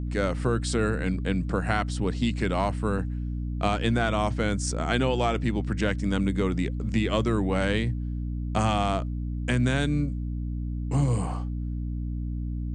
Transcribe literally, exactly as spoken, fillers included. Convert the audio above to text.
uh, Ferkser and and perhaps what he could offer uh, in that offense. I know a lot of people projecting them to go to the the other way, uh, and then. Oh,